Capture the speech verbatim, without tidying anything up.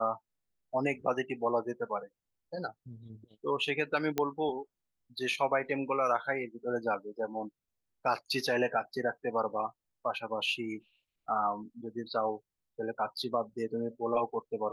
আহ, অনেক বাজেটই বলা যেতে পারে, তাই না? হুম, হুম, হুম। তো সেক্ষেত্রে আমি বলবো যে সব আইটেম গুলো রাখাই এর ভিতরে যাবে, যেমন কাচ্চি চাইলে কাচ্চি রাখতে পারবা, পাশাপাশি আহ যদি চাও তাহলে কাচ্চি বাদ দিয়ে তুমি পোলাও করতে পারো।